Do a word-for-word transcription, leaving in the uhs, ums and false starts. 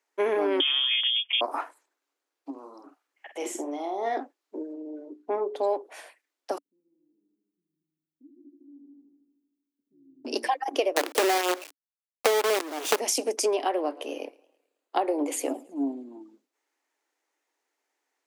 うん。あ、うん。ですね。うん、ほんと、だ行かなければいけない方面が東口にあるわけあるんですよ。うん。